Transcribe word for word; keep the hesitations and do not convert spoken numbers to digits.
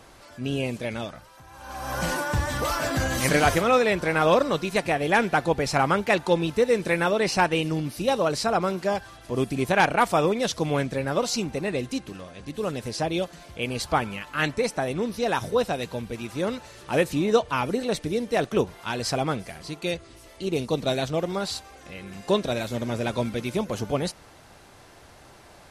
ni entrenador. En relación a lo del entrenador, noticia que adelanta COPE Salamanca, el comité de entrenadores ha denunciado al Salamanca por utilizar a Rafa Dueñas como entrenador sin tener el título, el título necesario en España. Ante esta denuncia, la jueza de competición ha decidido abrir el expediente al club, al Salamanca. Así que ir en contra de las normas, en contra de las normas de la competición, pues supone